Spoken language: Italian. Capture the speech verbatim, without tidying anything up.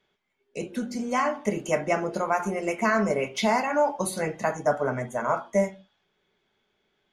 E tutti gli altri che abbiamo trovati nelle camere c'erano o sono entrati dopo la mezzanotte?